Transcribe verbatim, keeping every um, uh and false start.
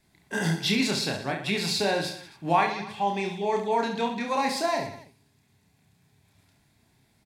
Jesus said, right? Jesus says, why do you call me Lord, Lord, and don't do what I say?